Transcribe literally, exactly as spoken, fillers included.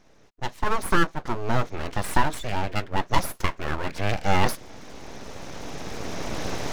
The philosophical movement associated with this technology is